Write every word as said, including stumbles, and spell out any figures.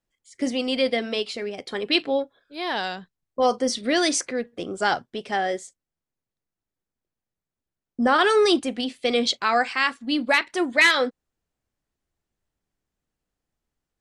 because we needed to make sure we had twenty people. Yeah. Well, this really screwed things up because not only did we finish our half, we wrapped around